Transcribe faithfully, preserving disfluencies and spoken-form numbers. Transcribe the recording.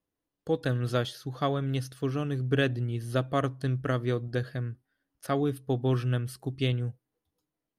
"Potem zaś słuchałem niestworzonych bredni z zapartym prawie oddechem, cały w pobożnem skupieniu."